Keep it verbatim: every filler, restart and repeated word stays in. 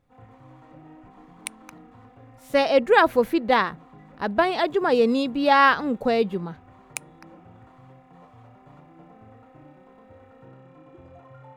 Se edura fofida aban adwuma yeni bia nkwa adwuma